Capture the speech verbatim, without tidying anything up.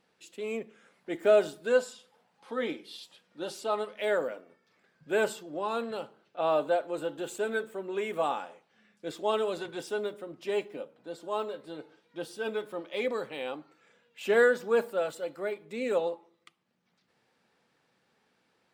sixteen, because this priest, this son of Aaron, this one uh, that was a descendant from Levi, this one that was a descendant from Jacob, this one that's a descendant from Abraham, shares with us a great deal